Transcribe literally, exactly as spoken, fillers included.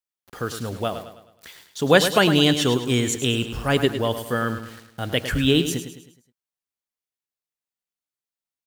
personal wealth. So West Financial is a private wealth firm um, that creates